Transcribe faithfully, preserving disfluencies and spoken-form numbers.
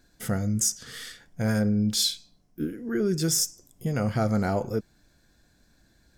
friends, and really just, you know, have an outlet.